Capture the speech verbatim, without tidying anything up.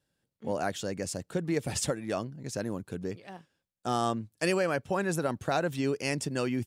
Well, actually, I guess I could be if I started young. I guess anyone could be. Yeah. Um, anyway, my point is that I'm proud of you and to know you